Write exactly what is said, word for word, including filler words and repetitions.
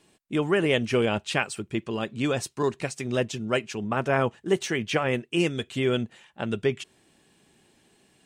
You'll really enjoy our chats with people like U S broadcasting legend Rachel Maddow, literary giant Ian McEwan, and the big